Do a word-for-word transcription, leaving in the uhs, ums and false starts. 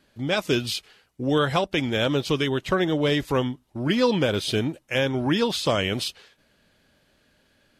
methods were helping them, and so they were turning away from real medicine and real science.